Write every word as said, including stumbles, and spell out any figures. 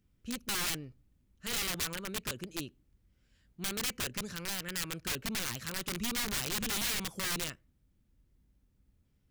พี่เตือนให้เราระวังแล้วมันไม่เกิดขึ้นอีกมันไม่ได้เกิดขึ้นครั้งแรกนะนะมันเกิดขึ้นมาหลายครั้งแล้วจนพี่ไม่ไหวแล้วพี่เลยเรียกเรามาคุยเนี่ย